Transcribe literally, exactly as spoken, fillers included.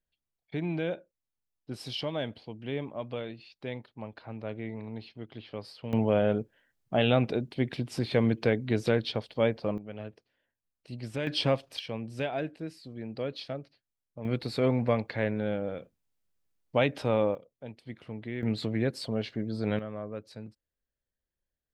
Finde, das ist schon ein Problem, aber ich denke, man kann dagegen nicht wirklich was tun, weil ein Land entwickelt sich ja mit der Gesellschaft weiter. Und wenn halt die Gesellschaft schon sehr alt ist, so wie in Deutschland, dann wird es irgendwann keine Weiterentwicklung geben, so wie jetzt zum Beispiel. Wir sind in einer